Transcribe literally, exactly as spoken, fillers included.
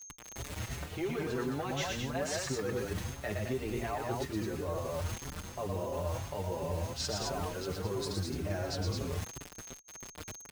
Humans are much less good at getting altitude of a, of a, of a sound as opposed to the asthma.